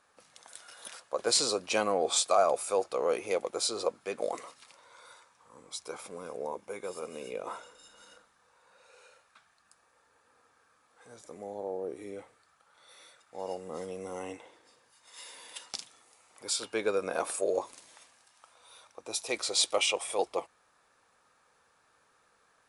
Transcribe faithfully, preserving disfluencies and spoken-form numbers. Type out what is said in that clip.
But this is a general style filter right here, but this is a big one. Um, it's definitely a lot bigger than the, uh, here's the model right here, model ninety-nine. This is bigger than the F four, but this takes a special filter.